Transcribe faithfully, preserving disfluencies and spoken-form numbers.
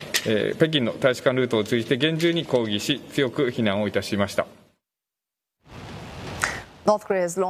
えー、北京の大使館ルートを通じて厳重に抗議し、強く非難をいたしました。North Korea's